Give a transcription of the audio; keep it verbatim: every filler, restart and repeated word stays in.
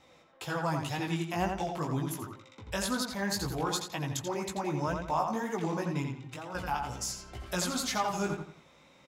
Caroline Kennedy and Oprah Winfrey. Ezra's parents divorced, and in twenty twenty-one, Bob married a woman named Galette Atlas. Ezra's childhood